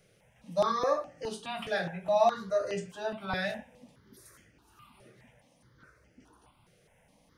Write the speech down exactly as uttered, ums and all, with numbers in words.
the straight line, because the straight line